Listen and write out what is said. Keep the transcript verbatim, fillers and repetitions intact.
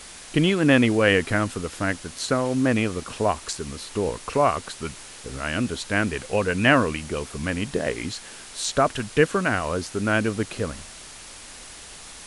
Can you in any way account for the fact that so many of the clocks in the store, clocks that, as I understand it, ordinarily go for many days, stopped at different hours the night of the killing?"